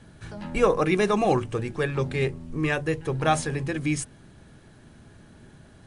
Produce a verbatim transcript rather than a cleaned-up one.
Io rivedo molto di quello che mi ha detto Brass nell'intervista.